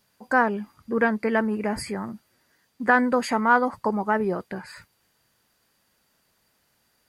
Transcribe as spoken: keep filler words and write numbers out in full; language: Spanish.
Vocal durante la migración, dando llamados como gaviotas.